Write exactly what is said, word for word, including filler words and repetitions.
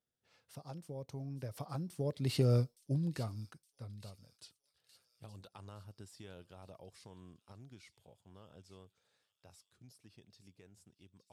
Verantwortung, der verantwortliche Umgang dann damit. Ja, und Anna hat es hier gerade auch schon angesprochen, ne? Also, dass künstliche Intelligenzen eben